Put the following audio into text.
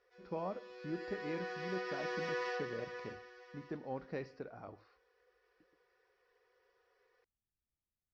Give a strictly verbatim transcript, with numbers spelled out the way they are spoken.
Im Repertoire führte er viele zeitgenössische Werke mit dem Orchester auf.